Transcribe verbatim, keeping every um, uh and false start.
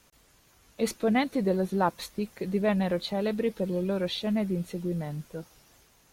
Esponenti dello slapstick, divennero celebri per le loro scene di inseguimento.